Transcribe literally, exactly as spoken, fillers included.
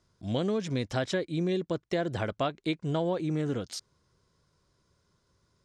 Manoj मेथाच्या email पत्त्यार धाडपाक एक नवो ईमेल रच